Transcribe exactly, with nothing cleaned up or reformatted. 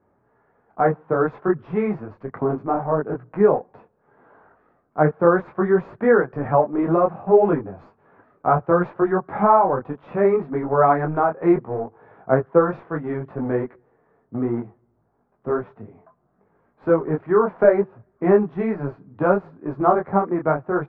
I thirst for Jesus to cleanse my heart of guilt. I thirst for your Spirit to help me love holiness. I thirst for your power to change me where I am not able. I thirst for you to make me thirsty. So if your faith in Jesus does is not accompanied by thirst,